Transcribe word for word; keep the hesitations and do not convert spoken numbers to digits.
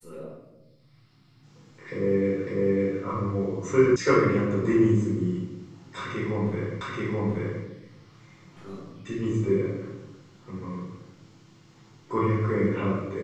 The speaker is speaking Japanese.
えー、あのもう、それで近くにあったデニーズに駆け込んで、駆け込んで、デニーズで、あの、ごひゃくえん払って、